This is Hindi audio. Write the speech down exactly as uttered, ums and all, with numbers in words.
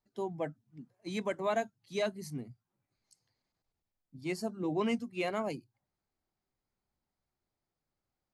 तो बट ये बंटवारा किया किसने? ये सब लोगों ने तो किया ना भाई।